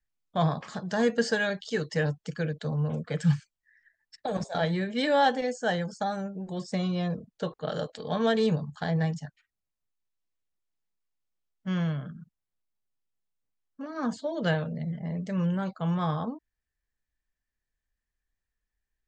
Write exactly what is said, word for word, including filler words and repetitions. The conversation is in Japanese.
まあ、かだいぶそれは木をてらってくると思うけど。しかもさ、指輪でさ、予算ごせんえんとかだとあんまりいいもの買えないじゃん。うん。まあ、そうだよね。でもなんかまあ、